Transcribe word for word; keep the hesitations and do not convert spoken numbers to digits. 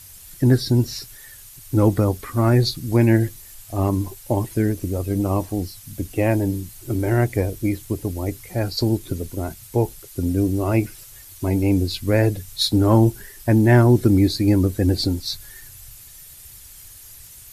Innocence Nobel Prize winner, um, author. The other novels began in America, at least, with The White Castle, to The Black Book, The New Life, My Name is Red, Snow, and now The Museum of Innocence.